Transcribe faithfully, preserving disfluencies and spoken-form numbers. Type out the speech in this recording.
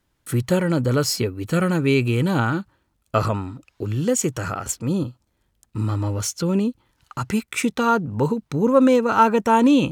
वितरणदलस्य वितरणवेगेन अहम् उल्लसितः अस्मि। मम वस्तूनि अपेक्षितात् बहु पूर्वमेव आगतानि!